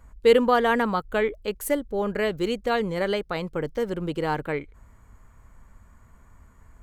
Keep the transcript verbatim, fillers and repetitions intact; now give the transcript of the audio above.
பெரும்பாலான மக்கள் எக்செல் போன்ற விரிதாள் நிரலைப் பயன்படுத்த விரும்புகிறார்கள்.